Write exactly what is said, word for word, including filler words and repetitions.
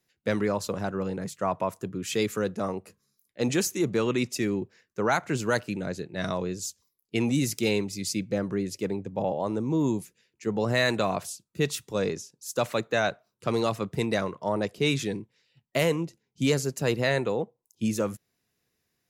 Bembry also had a really nice drop off to Boucher for a dunk. And just the ability to, the Raptors recognize it now, is in these games, you see Bembry is getting the ball on the move, dribble handoffs, pitch plays, stuff like that, coming off a pin down on occasion. And he has a tight handle. He's a